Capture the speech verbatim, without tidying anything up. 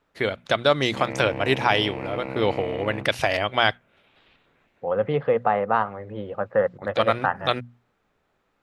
คือแบบจำได้ว่ามีคอนเสิร์ตมาที่ไทยอยู่แล้วก็คือโอ้โหเป็นกระแสมากโหแล้วพี่เคยไปบ้างไหมพี่คอนเสิร์ตไมๆตอนนั้นเคิลแจ็คสันนะตอน